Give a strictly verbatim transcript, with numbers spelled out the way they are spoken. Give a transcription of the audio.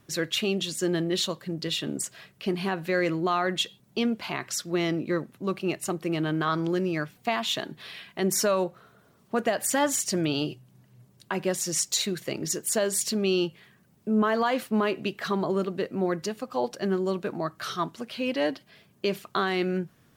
or changes in initial conditions can have very large impacts when you're looking at something in a nonlinear fashion. And so what that says to me, I guess, is two things. It says to me, my life might become a little bit more difficult and a little bit more complicated if I'm